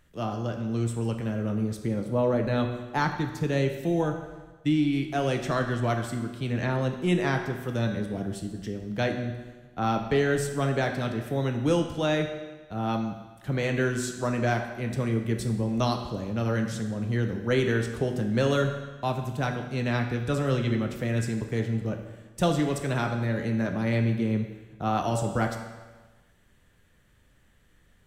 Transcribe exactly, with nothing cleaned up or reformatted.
uh, letting loose. We're looking at it on E S P N as well right now. Active today for the L A Chargers wide receiver Keenan Allen. Inactive for them is wide receiver Jalen Guyton. Uh, Bears running back Deontay Foreman will play. Um, Commanders running back Antonio Gibson will not play. Another interesting one here. The Raiders, Colton Miller, offensive tackle, inactive. Doesn't really give you much fantasy implications, but tells you what's going to happen there in that Miami game. Uh, also, Braxton